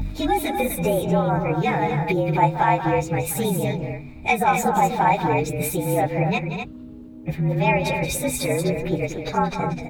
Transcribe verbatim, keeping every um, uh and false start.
He was at this date no longer young, being by five years my senior, as also by five years the senior of her nephew, from the marriage of her sister with Peter the Taunton.